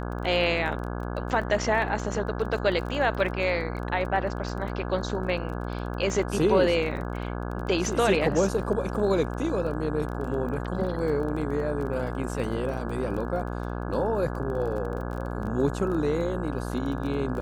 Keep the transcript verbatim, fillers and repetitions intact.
eh, fantasía hasta cierto punto colectiva, porque hay varias personas que consumen ese tipo sí. de, de historias. Sí, sí, como es, es, como, es como colectivo también, es como, no es como eh, una idea de una quinceañera media loca, no, es como muchos leen y lo siguen,